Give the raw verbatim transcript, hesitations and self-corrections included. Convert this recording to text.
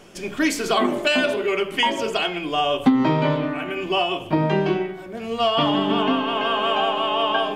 It increases, our affairs will go to pieces. I'm in love, I'm in love, I'm in love.